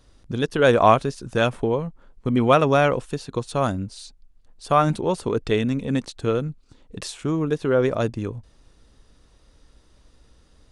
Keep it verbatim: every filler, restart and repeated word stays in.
The literary artist, therefore, will be well aware of physical science, science also attaining in its turn its true literary ideal.